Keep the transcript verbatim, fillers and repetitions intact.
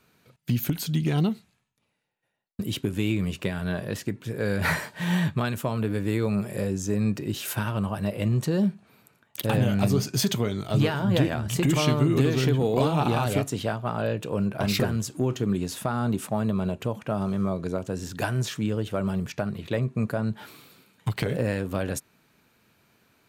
Wie füllst du die gerne? Ich bewege mich gerne. Es gibt, äh, meine Form der Bewegung äh, sind, ich fahre noch eine Ente. Eine, ähm, also Citroën. Also ja, ja, ja. Citroën de Chevaux, oh, ja, vierzig ja. Jahre alt und ein Ach, ganz urtümliches Fahren. Die Freunde meiner Tochter haben immer gesagt, das ist ganz schwierig, weil man im Stand nicht lenken kann. Okay. Äh, weil das